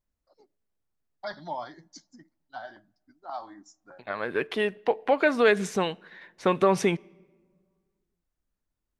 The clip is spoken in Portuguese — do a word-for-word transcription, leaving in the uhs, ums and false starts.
Aí morre. Tipo assim, cara, é muito bizarro isso, né? Ah, mas é que pou- poucas doenças são, são tão sim.